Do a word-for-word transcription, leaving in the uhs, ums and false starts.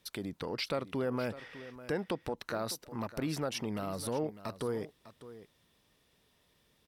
kedy to odštartujeme. Tento podcast má príznačný názov a to je